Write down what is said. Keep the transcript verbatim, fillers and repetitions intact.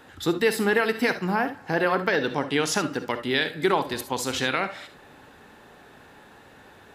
Så det som er realiteten her, her er Arbeiderpartiet og Senterpartiet gratispassasjerer.